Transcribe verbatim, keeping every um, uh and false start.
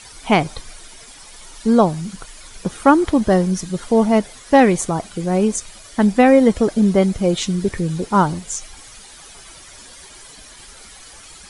Head. Long. The frontal bones of the forehead very slightly raised, and very little indentation between the eyes.